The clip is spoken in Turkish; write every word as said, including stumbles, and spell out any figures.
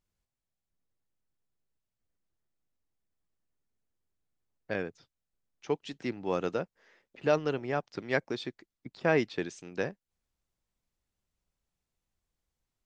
Evet. Çok ciddiyim bu arada. Planlarımı yaptım. Yaklaşık iki ay içerisinde